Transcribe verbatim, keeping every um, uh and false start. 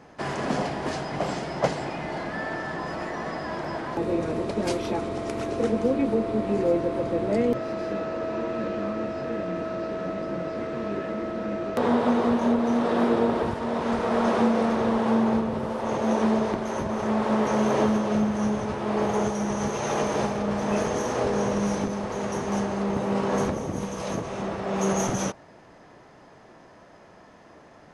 Pregovori bo tudi Lojze Peterle.